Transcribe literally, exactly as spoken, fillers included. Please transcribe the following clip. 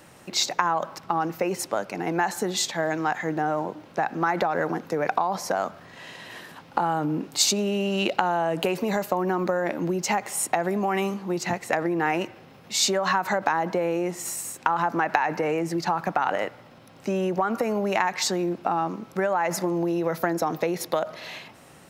reached out on Facebook, and I messaged her and let her know that my daughter went through it also. Um, she uh, gave me her phone number, and we text every morning, we text every night. She'll have her bad days, I'll have my bad days, we talk about it. The one thing we actually um, realized when we were friends on Facebook